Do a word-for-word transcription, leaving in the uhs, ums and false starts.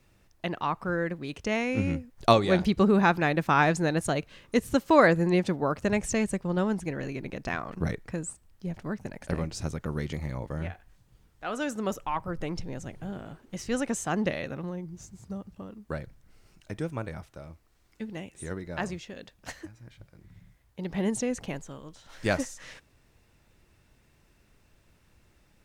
an awkward weekday. Mm-hmm. Oh yeah. When people who have nine to fives and then it's like, it's the fourth and you have to work the next day. It's like, well, no one's gonna really gonna get down. Right. Because you have to work the next day. Everyone just has like a raging hangover. Yeah. That was always the most awkward thing to me. I was like, uh, it feels like a Sunday. Then I'm like, this is not fun. Right. I do have Monday off though. Ooh, nice. Here we go. As you should. As I should. Independence Day is canceled. Yes.